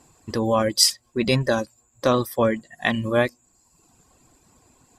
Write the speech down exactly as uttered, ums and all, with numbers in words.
The wards within the Telford and Wreake